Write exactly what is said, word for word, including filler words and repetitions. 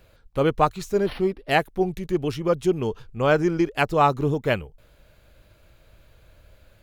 তবে পাকিস্তানের সহিত এক পংক্তিতে বসিবার জন্য নয়াদিল্লির এত আগ্রহ কেন